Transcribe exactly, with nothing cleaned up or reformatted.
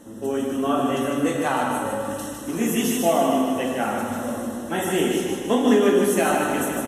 oito, nove, dez é um decágono. E não existe fórmula de decágono. Mas veja, vamos ler o enunciado aqui assim.